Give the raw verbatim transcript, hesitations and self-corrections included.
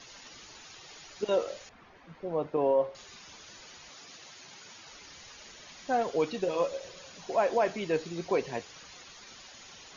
这这么多，但我记得外外币的是不是柜台